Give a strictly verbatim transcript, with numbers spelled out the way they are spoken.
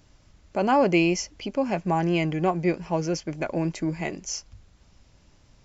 but nowadays people have money and do not build houses with their own two hands